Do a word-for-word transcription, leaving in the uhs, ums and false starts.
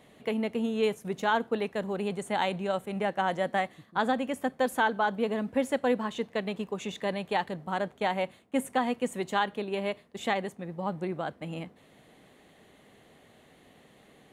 कहीं ना कहीं ये इस विचार को लेकर हो रही है जिसे आइडिया ऑफ इंडिया कहा जाता है। आज़ादी के सत्तर साल बाद भी अगर हम फिर से परिभाषित करने की कोशिश करें कि आखिर भारत क्या है, किसका है, किस विचार के लिए है, तो शायद इसमें भी बहुत बुरी बात नहीं है।